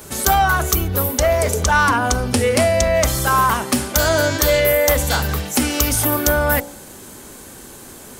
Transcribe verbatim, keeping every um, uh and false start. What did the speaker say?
Sou assim tão besta, Andressa, Andressa, se isso não é...